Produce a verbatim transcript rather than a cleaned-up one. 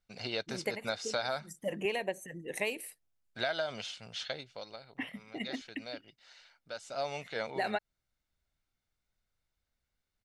هي انت تثبت نفسك كده مش نفسها. مسترجله بس خايف؟ لا لا، مش مش خايف والله، ما ما جاش في دماغي. بس اه ممكن لا، اقول.